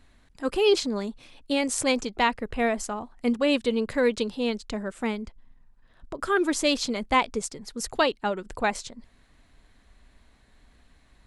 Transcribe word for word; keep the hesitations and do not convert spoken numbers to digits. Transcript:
Occasionally, Anne slanted back her parasol and waved an encouraging hand to her friend. But conversation at that distance was quite out of the question.